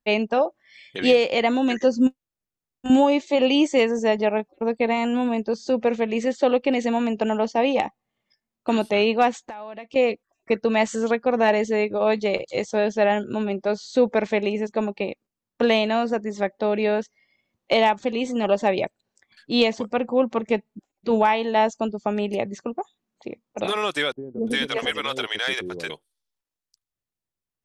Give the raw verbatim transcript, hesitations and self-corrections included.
evento Qué y bien. eh, eran momentos mu- muy felices, o sea, yo recuerdo que eran momentos súper felices, solo que en ese momento no lo sabía. Como te Ujú. digo, hasta ahora que, que tú me haces recordar eso, digo, oye, esos eran momentos súper felices, como que plenos, satisfactorios, era feliz y no lo sabía. Y es Bu- súper cool porque tú bailas con tu familia. Disculpa. Sí, No, perdón. no, no, te iba, te iba a interrumpir, pero no terminá y después te digo.